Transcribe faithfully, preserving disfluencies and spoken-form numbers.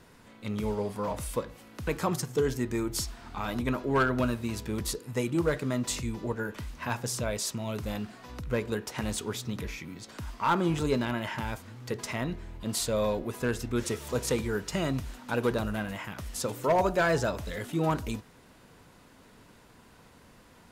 in your overall foot. When it comes to Thursday boots, uh, and you're gonna order one of these boots, they do recommend to order half a size smaller than regular tennis or sneaker shoes. I'm usually a nine and a half to ten, and so with Thursday boots, if let's say you're a ten, I'd go down to nine and a half. So for all the guys out there, if you want a